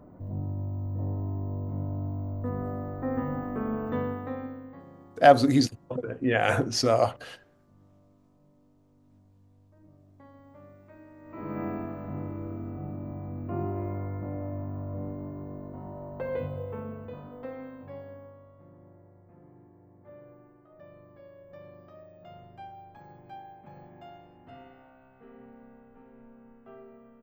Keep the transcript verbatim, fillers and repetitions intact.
Absolutely, he's yeah. So